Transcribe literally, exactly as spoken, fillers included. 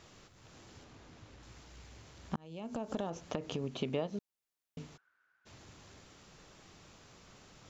А я как раз таки у тебя